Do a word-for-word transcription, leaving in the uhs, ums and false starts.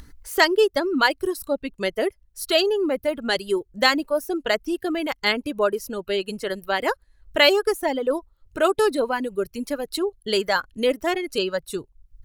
సంగీతం microscopic method, staining method మరియు దాని కోసం ప్రత్యేకమైన యాంటీబాడీస్ను ఉపయోగించడం ద్వారా ప్రయోగశాలలో ప్రోటోజోవాను గుర్తించవచ్చు లేదా నిర్ధారణ చేయవచ్చు.